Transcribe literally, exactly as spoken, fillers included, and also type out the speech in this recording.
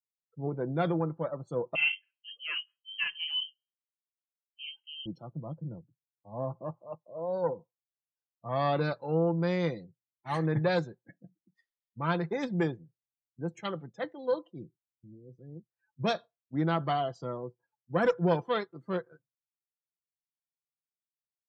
with another wonderful episode. We talk about Kenobi. Oh, oh, oh, oh, that old man out in the desert, minding his business, just trying to protect the little kid. You know what I'm saying? But we're not by ourselves. Right? Well, for for